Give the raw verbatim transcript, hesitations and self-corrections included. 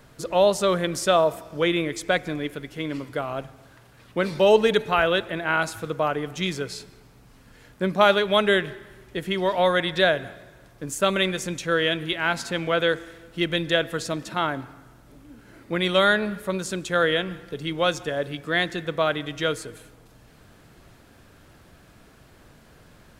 was also himself waiting expectantly for the kingdom of God, went boldly to Pilate and asked for the body of Jesus. Then Pilate wondered if he were already dead, and summoning the centurion, he asked him whether he had been dead for some time. When he learned from the centurion that he was dead, he granted the body to Joseph.